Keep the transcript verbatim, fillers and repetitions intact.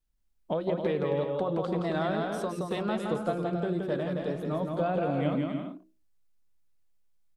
Oye, pero por lo general son temas totalmente diferentes, ¿no? Cada reunión.